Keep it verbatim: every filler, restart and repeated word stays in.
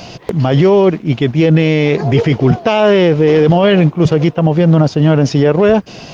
mayor y que tiene dificultades de, de mover, incluso aquí estamos viendo una señora en silla de ruedas,